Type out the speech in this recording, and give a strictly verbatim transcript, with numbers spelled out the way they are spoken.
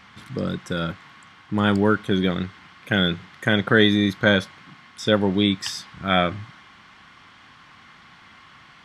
but uh, my work has gone kind of kind of crazy these past several weeks. Uh,